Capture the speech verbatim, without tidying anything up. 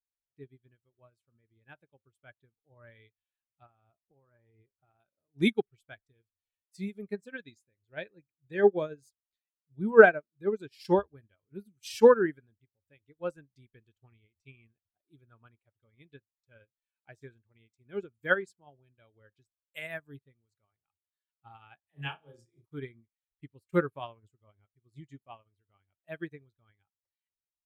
even if it was from maybe an ethical perspective or a uh, or a uh, legal perspective, to even consider these things, right? Like there was, we were at a, there was a short window. It was shorter even than people think. It wasn't deep into twenty eighteen, even though money kept going into to I C Os in twenty eighteen. There was a very small window where just everything was going up. Uh, and that was including people's Twitter followings were going up, people's YouTube followings were going up. Everything was going up.